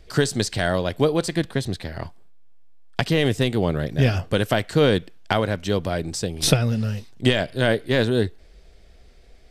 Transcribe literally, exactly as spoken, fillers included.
Christmas Carol. Like, what, what's a good Christmas Carol? I can't even think of one right now. Yeah. But if I could, I would have Joe Biden singing. Silent Night. Yeah. Right. Yeah. It's really.